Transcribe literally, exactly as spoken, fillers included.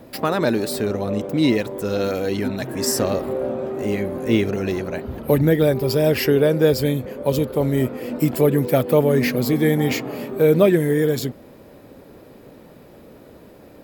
Most már nem először van itt. Miért jönnek vissza év, évről évre? Hogy megjelent az első rendezvény, azóta mi itt vagyunk, tehát tavaly is, az idén is. Nagyon jól érezzük.